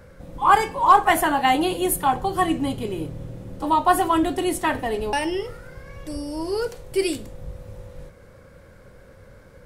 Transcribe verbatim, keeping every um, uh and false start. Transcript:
और एक और पैसा लगाएंगे इस कार्ड को खरीदने के लिए। तो वापस से वन टू थ्री स्टार्ट करेंगे। One two three.